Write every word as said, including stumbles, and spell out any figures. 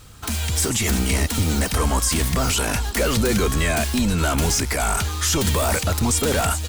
Codziennie inne promocje w barze. Każdego dnia inna muzyka. Shot Bar Atmosfera.